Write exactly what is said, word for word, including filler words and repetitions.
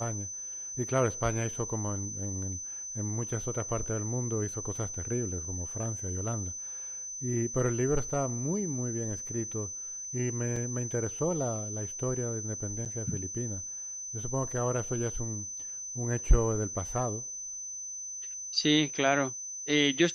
España. Y claro, España hizo como en, en- en muchas otras partes del mundo, hizo cosas terribles, como Francia y Holanda. Y, pero el libro está muy, muy bien escrito y me, me interesó la, la historia de independencia de Filipinas. Yo supongo que ahora eso ya es un, un hecho del pasado. Sí, claro. Eh, yo